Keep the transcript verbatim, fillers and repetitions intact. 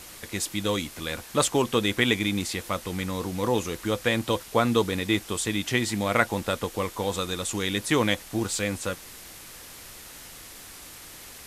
che sfidò Hitler. L'ascolto dei pellegrini si è fatto meno rumoroso e più attento quando Benedetto sedicesimo ha raccontato qualcosa della sua elezione, pur senza